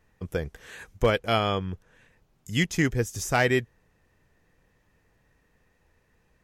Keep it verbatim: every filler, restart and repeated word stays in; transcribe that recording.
something. But um, YouTube has decided